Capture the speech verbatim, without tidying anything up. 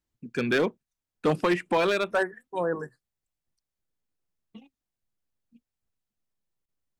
Entendeu? Então foi spoiler atrás de spoiler.